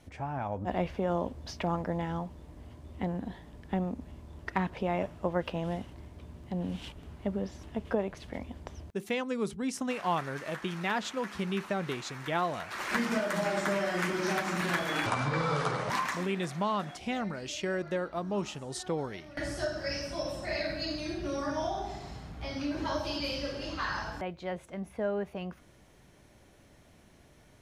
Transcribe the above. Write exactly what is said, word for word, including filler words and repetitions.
child. But I feel stronger now, and I'm happy I overcame it, and it was a good experience. The family was recently honored at the National Kidney Foundation Gala. Melina's mom, Tamra, shared their emotional story. We're so grateful for every new normal and new healthy day that we have. I just am so thankful